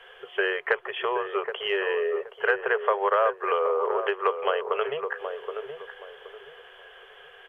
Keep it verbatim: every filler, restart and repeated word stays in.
C'est quelque chose qui est très très favorable au développement économique.